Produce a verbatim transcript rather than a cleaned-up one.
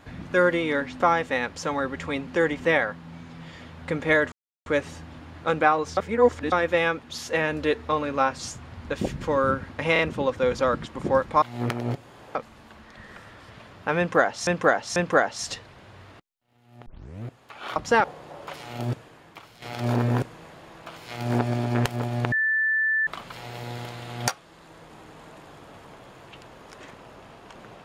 thirty or five amps, somewhere between thirty there, compared with unbalanced stuff. You know, five amps, and it only lasts for a handful of those arcs before it pops up. I'm impressed, impressed, impressed. Pops out.